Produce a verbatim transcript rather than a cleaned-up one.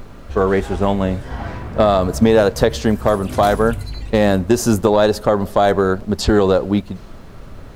for our racers only. Um, it's made out of Textreme carbon fiber, and this is the lightest carbon fiber material that we could